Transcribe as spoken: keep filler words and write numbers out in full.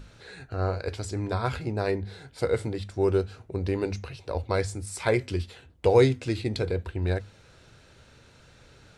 äh, etwas im Nachhinein veröffentlicht wurde und dementsprechend auch meistens zeitlich deutlich hinter der Primär